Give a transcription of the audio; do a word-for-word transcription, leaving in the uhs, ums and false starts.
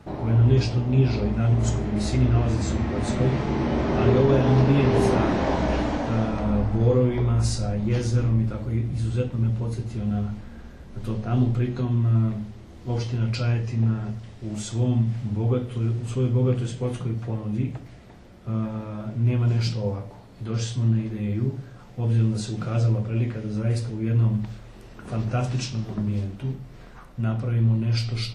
koja je na nešto nižoj nadmorskoj visini, nalazi se u Poljskoj, ali ovo je ambijent sa uh, borovima, sa jezerom i tako, izuzetno me podsjetio na, na to tamo. Pritom uh, opština Čajetina u, svom bogatoj, u svojoj bogatoj sportskoj ponudi uh, nema nešto ovako. I došli smo na ideju, obzirom da se ukazala prilika da zaista u jednom fantastičnom ambijentu napravimo nešto što